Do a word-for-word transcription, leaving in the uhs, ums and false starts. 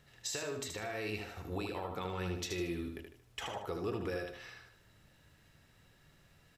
So today we are going to talk a little bit